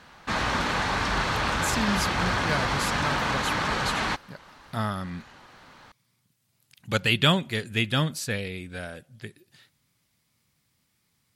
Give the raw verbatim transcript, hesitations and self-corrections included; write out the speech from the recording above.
It seems, yeah, just not the best question. Yeah. Um, but they don't get, they don't say that, the,